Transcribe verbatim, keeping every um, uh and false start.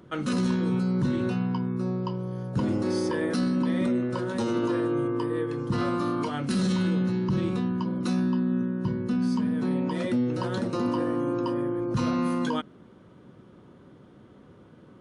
One, two, three. six, seven, eight, nine, ten, eleven, twelve. One, two, three, four, seven, eight, nine, ten, eleven, twelve. One.